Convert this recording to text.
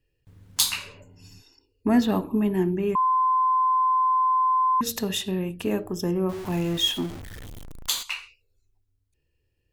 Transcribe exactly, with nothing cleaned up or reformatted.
Mwezi wa kumi na mbili Kristo husherehekea kuzaliwa kwa Yesu.